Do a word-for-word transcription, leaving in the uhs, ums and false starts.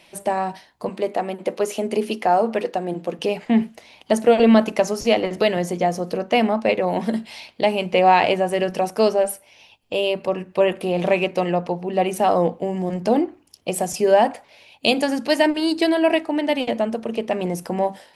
está completamente pues gentrificado, pero también porque mm, las problemáticas sociales, bueno, ese ya es otro tema, pero la gente va es a hacer otras cosas eh, por- porque el reggaetón lo ha popularizado un montón, esa ciudad. Entonces, pues a mí yo no lo recomendaría tanto porque también es como